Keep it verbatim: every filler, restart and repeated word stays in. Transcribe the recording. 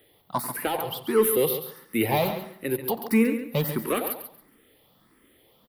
Als het gaat om speelsters die hij in de top tien heeft gebracht,